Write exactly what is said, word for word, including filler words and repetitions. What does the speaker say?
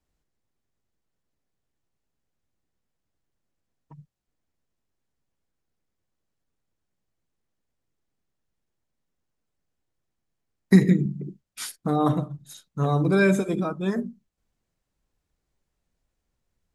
हाँ हाँ, मतलब ऐसे दिखाते हैं।